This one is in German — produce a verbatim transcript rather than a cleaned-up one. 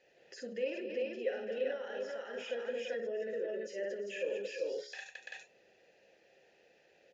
Zudem dient die Arena als Veranstaltungsgebäude für Konzerte und Shows.